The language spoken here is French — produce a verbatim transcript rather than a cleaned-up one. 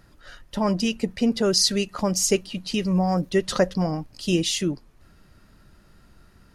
Tandis que Pinto suit consécutivement deux traitements, qui échouent.